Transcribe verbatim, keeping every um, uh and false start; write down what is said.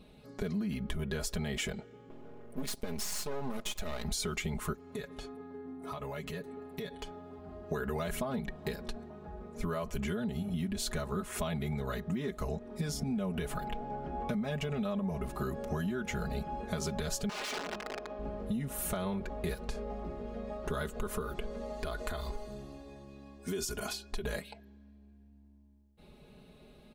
that lead to a destination. We spend so much time searching for it. How do I get it? Where do I find it? Throughout the journey, you discover finding the right vehicle is no different. Imagine an automotive group where your journey has a destination. You found it. drive preferred dot com. Visit us today.